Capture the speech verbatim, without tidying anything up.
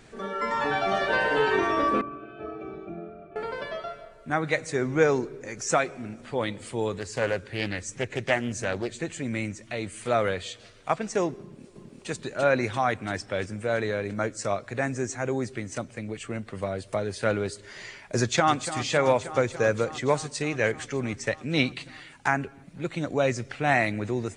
Now we get to a real excitement point for the solo pianist, the cadenza, which literally means a flourish. Up until just early Haydn, I suppose, and very early Mozart, cadenzas had always been something which were improvised by the soloist as a chance to show off both their virtuosity, their extraordinary technique, and looking at ways of playing with all the